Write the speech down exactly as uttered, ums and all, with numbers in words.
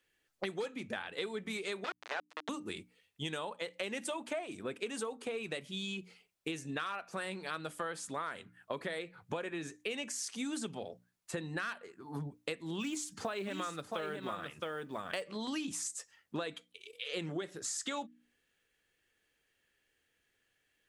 It would be bad. It would be, it would absolutely, you know, and, and it's okay. Like, it is okay that he is not playing on the first line. Okay. But it is inexcusable to not at least play him, least on, the play him on the third line. At least, like, and with skill